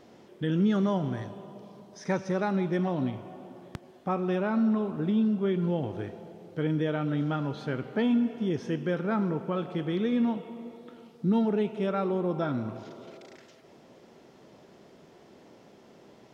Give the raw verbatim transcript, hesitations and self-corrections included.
Nel mio nome scazzeranno i demoni, parleranno lingue nuove, prenderanno in mano serpenti e se berranno qualche veleno non recherà loro danno.